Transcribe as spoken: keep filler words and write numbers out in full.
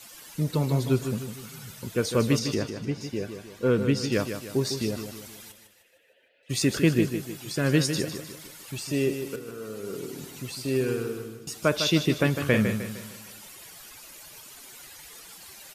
une tendance de fond. Donc qu'elle soit baissière, baissière, euh, baissière, haussière. Tu sais trader, tu sais investir, tu sais, euh, tu sais euh, dispatcher tes time frames.